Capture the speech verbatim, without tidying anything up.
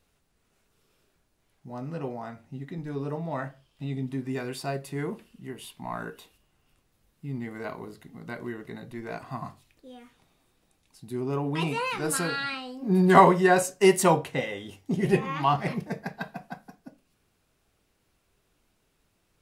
One little one. You can do a little more. And you can do the other side too. You're smart. You knew that was that we were gonna do that, huh? Yeah. So do a little wing. I didn't That's mind. A, no, yes, it's okay. You yeah. didn't mind.